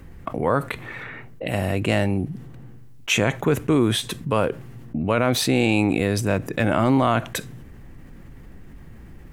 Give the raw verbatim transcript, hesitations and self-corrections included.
work. Uh, again, check with Boost, but what I'm seeing is that an unlocked